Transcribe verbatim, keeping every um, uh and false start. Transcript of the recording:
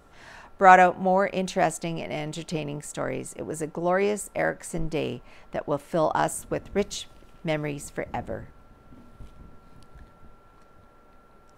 brought out more interesting and entertaining stories. It was a glorious Erickson day that will fill us with rich memories forever.